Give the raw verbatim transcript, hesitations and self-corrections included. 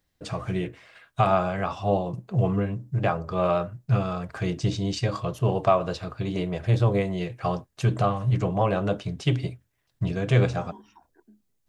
巧克力啊、然后我们两个呃可以进行一些合作，我把我的巧克力免费送给你，然后就当一种猫粮的平替品。你的这个想法？